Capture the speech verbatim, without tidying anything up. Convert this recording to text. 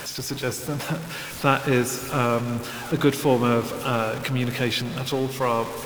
to suggest that that is um, a good form of uh, communication at all for our